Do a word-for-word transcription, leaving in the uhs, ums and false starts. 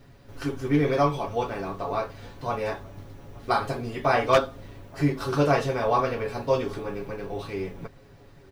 คือคือพี่เมย์ไม่ต้องขอโทษนายแล้วแต่ว่าตอนเนี้ยหลังจากนี้ไปก็คือคือเข้าใจใช่ไหมว่ามันยังเป็นขั้นต้นอยู่คือมันยังมันยังโอเค